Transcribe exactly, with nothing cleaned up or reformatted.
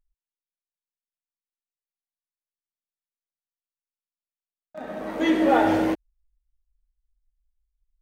Please clap.